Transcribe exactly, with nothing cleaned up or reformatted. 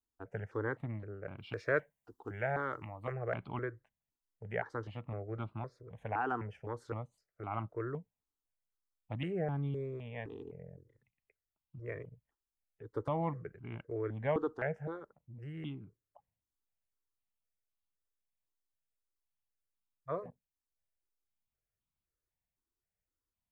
التليفونات إن الشاشات كلها معظمها بقت أوليد، ودي أحسن شاشات موجودة في مصر، في العالم، مش في مصر بس، في العالم كله. فدي يعني يعني يعني التطور ب- والجودة بتاعتها دي. اه